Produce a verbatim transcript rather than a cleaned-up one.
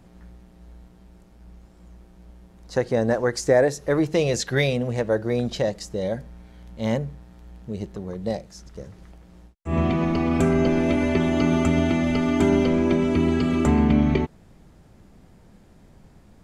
Checking on network status. Everything is green. We have our green checks there. And we hit the word next again.